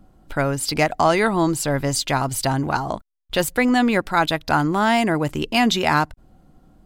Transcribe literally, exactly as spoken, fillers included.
pros to get all your home service jobs done well. Just bring them your project online or with the Angie app.